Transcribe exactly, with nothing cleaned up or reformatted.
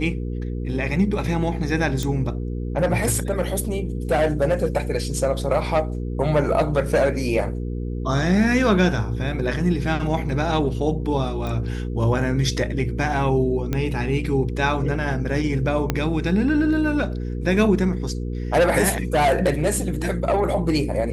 ايه، الاغاني بتبقى فيها محن زياده عن اللزوم بقى. انا انت بحس فاهم. تامر حسني بتاع البنات اللي تحت ال عشرين سنه بصراحه، هم الاكبر فئه دي يعني. ايوه جدع، فاهم الاغاني اللي فيها محن بقى وحب و... و... و... وانا مشتاق لك بقى وميت عليك وبتاع وان انا مريل بقى والجو ده، لا لا لا لا لا لا، ده جو تامر حسني. انا بحس ده. بتاع الناس اللي بتحب اول حب ليها يعني.